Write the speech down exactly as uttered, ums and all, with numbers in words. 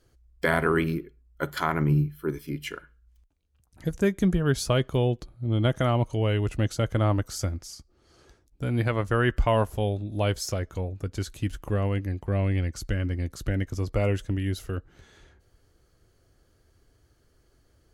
battery economy for the future. If they can be recycled in an economical way, which makes economic sense, then you have a very powerful life cycle that just keeps growing and growing and expanding and expanding, because those batteries can be used for